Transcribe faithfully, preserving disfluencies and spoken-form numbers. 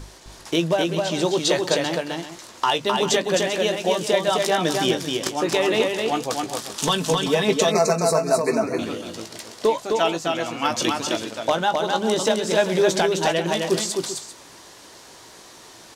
एक बार एक बार चीजों को चेक करना है, आइटम को चेक करना है कि कौन सी आइटम आपके यहाँ मिलती है। सर कह रहे हैं वन फोर्टी यानी चौदह साल में सब नब्बे तो चालीस साल मात्र और मैं आपको बता दूं जैसे आपने देखा वीडियो स्टार्टिंग हाईलाइट में कुछ